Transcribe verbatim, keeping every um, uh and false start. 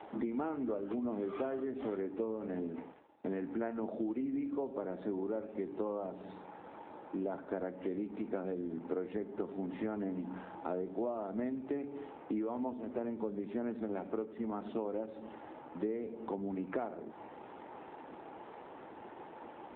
limando algunos detalles, sobre todo en el, en el plano jurídico, para asegurar que todas las características del proyecto funcionen adecuadamente, y vamos a estar en condiciones en las próximas horas de comunicarlo.